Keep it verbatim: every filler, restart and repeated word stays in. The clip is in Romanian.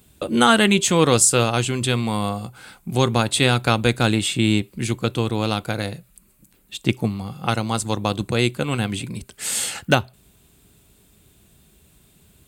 N-are nicio rost să ajungem uh, vorba aceea ca Becali și jucătorul ăla care, știi cum a rămas vorba după ei, că nu ne-am jignit. Da.